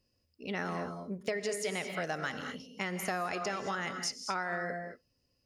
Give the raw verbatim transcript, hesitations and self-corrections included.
you know, they're just in it for the money. And so I don't want our